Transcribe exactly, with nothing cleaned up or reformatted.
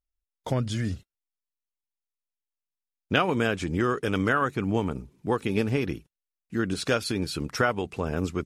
Conduit. Now imagine you're an American woman working in Haiti. You're discussing some travel plans with